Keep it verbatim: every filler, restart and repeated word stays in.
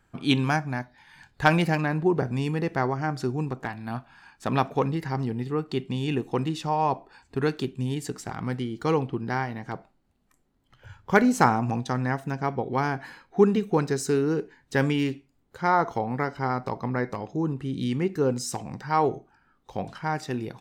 อินมากนักทั้งนี้ทั้งนั้นพูดแบบนี้ไม่ได้แปลว่าห้ามซื้อหุ้นประกันเนาะสำหรับคนที่ทำอยู่ในธุรกิจนี้หรือคนที่ชอบธุรกิจนี้ศึกษามาดีก็ลงทุนได้นะครับข้อที่สามของจอห์น เนฟนะครับบอกว่าหุ้นที่ควรจะซื้อจะมีค่าของราคาต่อกำไรต่อหุ้น พี อี ไม่เกินสองเท่าของค่าเฉลี่ย